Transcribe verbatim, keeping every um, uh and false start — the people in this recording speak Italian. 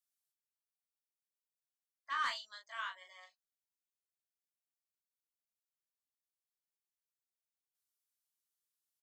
Time Traveler.